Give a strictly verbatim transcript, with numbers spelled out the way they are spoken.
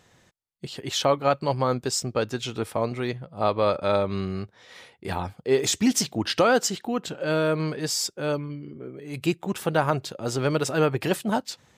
Ich, ich schaue gerade noch mal ein bisschen bei Digital Foundry, aber ähm, ja, es spielt sich gut, steuert sich gut, ähm, ist ähm, geht gut von der Hand. Also wenn man das einmal begriffen hat,